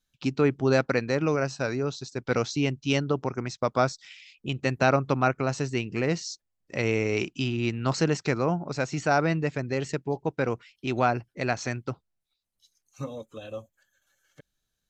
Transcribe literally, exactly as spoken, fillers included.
Quito y pude aprenderlo, gracias a Dios, este, pero sí entiendo porque mis papás intentaron tomar clases de inglés eh, y no se les quedó. O sea, sí saben defenderse poco, pero igual el acento. No, claro.